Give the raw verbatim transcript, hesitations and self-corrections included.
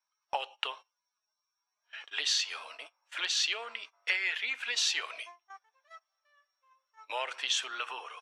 otto. Lessioni, flessioni e riflessioni. Morti sul lavoro.